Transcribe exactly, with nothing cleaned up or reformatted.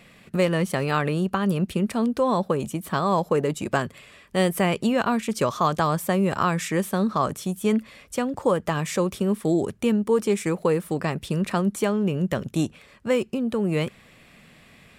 为了响应二零一八年平昌冬奥会以及残奥会的举办，那在一月二十九号到三月二十三号期间，将扩大收听服务，电波届时会覆盖平昌、江陵等地，为运动员